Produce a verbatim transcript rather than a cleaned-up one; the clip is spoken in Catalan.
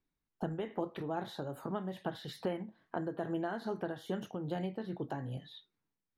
També pot trobar-se de forma més persistent en determinades alteracions congènites i cutànies.